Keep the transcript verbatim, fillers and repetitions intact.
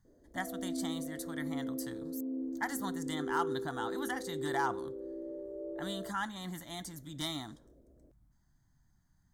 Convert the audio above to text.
That's what they changed their Twitter handle to. I just want this damn album to come out. It was actually a good album. I mean, Kanye and his antics be damned.